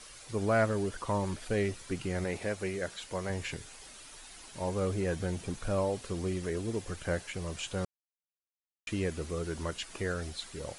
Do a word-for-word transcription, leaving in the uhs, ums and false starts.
The latter, with calm faith, began a heavy explanation, although he had been compelled to leave a little protection of stone. He had devoted much care and skill.